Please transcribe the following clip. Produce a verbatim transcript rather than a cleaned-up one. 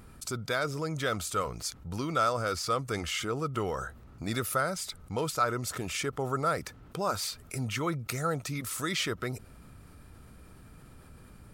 To dazzling gemstones, Blue Nile has something she'll adore. Need it fast? Most items can ship overnight. Plus, enjoy guaranteed free shipping